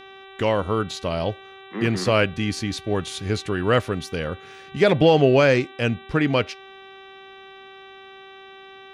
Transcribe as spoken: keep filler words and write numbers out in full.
Gar Heard style, mm-hmm. inside D C sports history reference there. You got to blow them away and pretty much